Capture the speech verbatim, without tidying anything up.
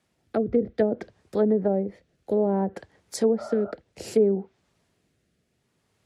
awdurdod, blynyddoedd, gwlad, tywysog, lliw.